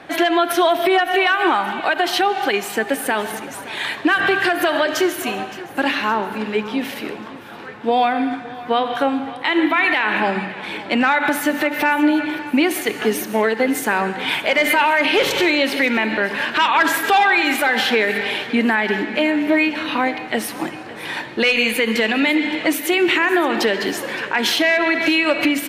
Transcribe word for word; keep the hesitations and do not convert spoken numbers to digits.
Lemo to Ofia Fiama, or the showplace at the Southeast. Not because of what you see, but how we make you feel. Warm, welcome, and right at home. In our Pacific family, music is more than sound. It is how our history is remembered, how our stories are shared, uniting every heart as one. Ladies and gentlemen, esteemed panel of judges, I share with you a piece